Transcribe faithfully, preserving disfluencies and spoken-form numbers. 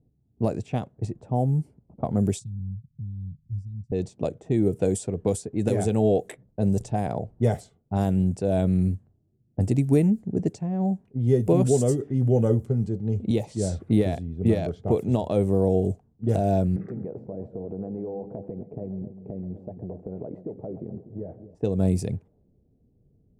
like the chap, is it Tom? I can't remember his name. Did like two of those sort of buses. There yeah. was an Orc and the Tau. Yes. And um, and did he win with the Tau? Yeah, bust? he won. He won open, didn't he? Yes. Yeah. Yeah. Yeah. But not overall. Yeah. Um, didn't get the Slayer Sword, and then the Orc I think came came second or third. Like still podium. Yeah. Still amazing.